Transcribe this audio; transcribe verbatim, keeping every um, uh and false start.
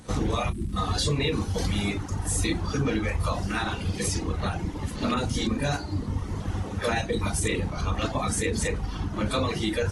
คือว่าช่วงนี้ผมมีสิวขึ้นบริเวณกรอบหน้าเป็นสิวอุดตันแล้วบางทีมันก็กลายเป็นอักเสบครับแล้วพออักเสบเสร็จมันก็บางทีก็